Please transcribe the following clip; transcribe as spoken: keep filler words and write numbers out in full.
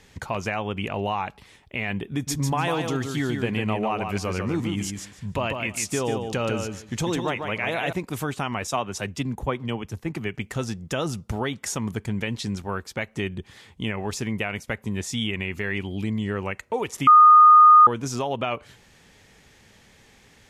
causality a lot, and it's, it's milder, milder here than, than in a lot of his other movies, movies but, but it still, still does, does you're totally, you're totally right, right. like I, I think the first time I saw this I didn't quite know what to think of it, because it does break some of the conventions we're expected, you know, we're sitting down expecting to see in a very linear, like, oh, it's the or this is all about